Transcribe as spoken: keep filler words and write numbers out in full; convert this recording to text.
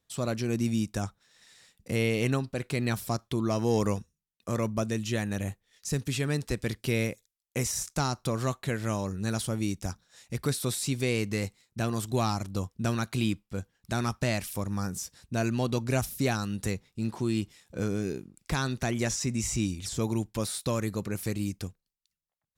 sua ragione di vita e, e non perché ne ha fatto un lavoro o roba del genere, semplicemente perché è stato rock and roll nella sua vita, e questo si vede da uno sguardo, da una clip, da una performance, dal modo graffiante in cui eh, canta gli A C D C, il suo gruppo storico preferito.